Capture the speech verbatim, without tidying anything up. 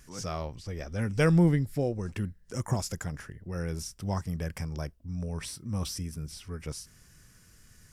So, so yeah, they're they're moving forward to across the country, whereas The Walking Dead kind of like more most seasons were just